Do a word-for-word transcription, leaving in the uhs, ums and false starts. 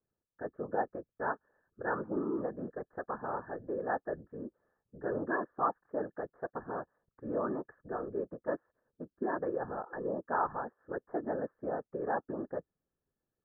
Kachuga टेक्टा, ब्राह्मणी नदी कच्छपः, हड्डेला तज्जी, Ganga soft shell कच्छपः, ट्रियोनिक्स गंगेटिकस इत्यादयः अनेकाः स्वच्छजलस्य तेरापिन्